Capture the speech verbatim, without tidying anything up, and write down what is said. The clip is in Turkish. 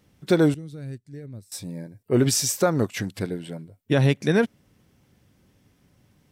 Bu televizyonu sen hackleyemezsin yani. Öyle bir sistem yok çünkü televizyonda. Ya hacklenir.